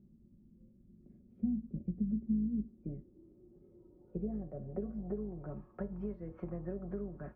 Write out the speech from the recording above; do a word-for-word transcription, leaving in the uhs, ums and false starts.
Счастье – это быть вместе, рядом, друг с другом, поддерживать всегда друг друга.